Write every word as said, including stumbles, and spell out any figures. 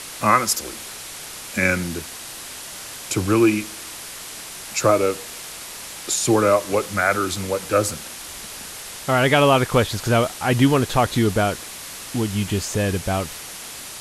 honestly, and to really try to sort out what matters and what doesn't. All right, I got a lot of questions because I, I do want to talk to you about what you just said about